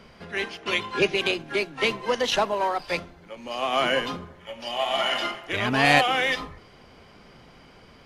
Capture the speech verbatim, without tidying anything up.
If you dig, dig, dig with a shovel or a pick. In a mine, in a mine, in Damn a it. mine.